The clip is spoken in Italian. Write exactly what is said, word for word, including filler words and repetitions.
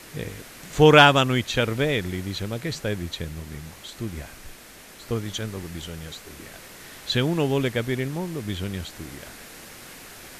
eh, foravano i cervelli. Dice: ma che stai dicendo, Mimmo? Studiate. Sto dicendo che bisogna studiare. Se uno vuole capire il mondo bisogna studiare.